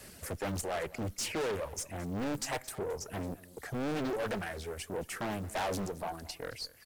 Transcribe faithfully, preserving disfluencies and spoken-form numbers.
for things like materials and new tech tools and community organizers who will train thousands of volunteers.